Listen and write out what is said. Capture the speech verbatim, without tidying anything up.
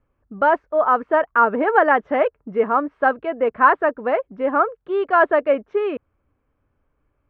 बस ओ अवसर आबहेवला छैक जे हम सबके देखा सकबै जे हम की कऽ सकैत छी।